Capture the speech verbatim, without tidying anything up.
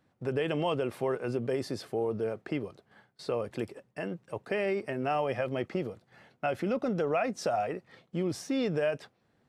the data model for as a basis for the pivot. So I click and OK, and now I have my pivot. Now, if you look on the right side, you'll see that